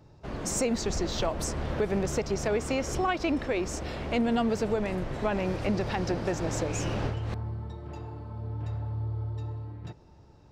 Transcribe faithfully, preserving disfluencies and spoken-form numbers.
Seamstresses shops within the city, so we see a slight increase in the numbers of women running independent businesses.